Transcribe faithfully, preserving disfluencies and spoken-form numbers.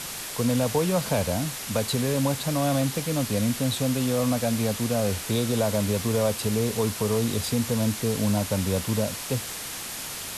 Con el apoyo a Jara, Bachelet demuestra nuevamente que no tiene intención de llevar una candidatura, cree que la candidatura de Bachelet hoy por hoy es simplemente una candidatura test.